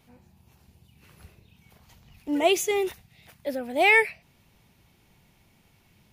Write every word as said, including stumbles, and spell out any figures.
Mason is over there.